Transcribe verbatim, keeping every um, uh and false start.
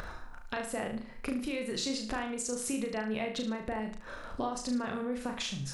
I said, confused that she should find me still seated on the edge of my bed, lost in my own reflections.